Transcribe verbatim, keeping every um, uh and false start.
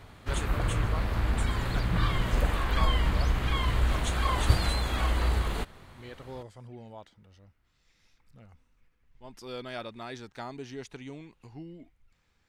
Meer te horen van hoe en wat. Dus, uh, nou ja. Want uh, nou ja, dat nijs, het kaan bij juist er jong. Hoe